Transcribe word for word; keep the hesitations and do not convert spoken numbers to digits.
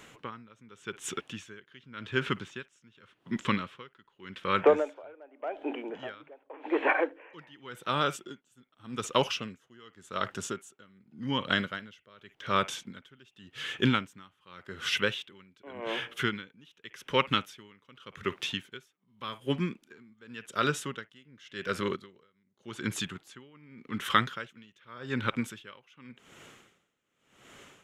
bahnen lassen, dass jetzt diese Griechenland-Hilfe bis jetzt nicht von Erfolg gekrönt war. Sondern das, vor allem an die Banken ging, das ja. haben die ganz offen gesagt. Und die U S A ist, haben das auch schon früher gesagt, dass jetzt ähm, nur ein reines Spardiktat natürlich die Inlandsnachfrage schwächt und ähm, mhm. für eine Nicht-Exportnation kontraproduktiv ist. Warum, ähm, wenn jetzt alles so dagegen steht, also so ähm, große Institutionen und Frankreich und Italien hatten sich ja auch schon